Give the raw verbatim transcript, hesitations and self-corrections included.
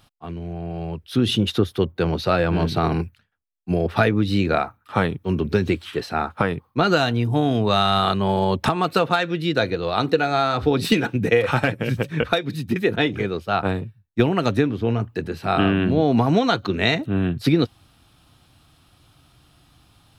あのー、通信一つとってもさ、山尾さん、うん、もう ファイブジー がどんどん出てきてさ、はい、まだ日本はあの端末は ファイブジー だけどアンテナが フォージー なんで、はい、ファイブジー 出てないけどさ、はい、世の中全部そうなっててさ、うん、もう間もなくね、うん、次の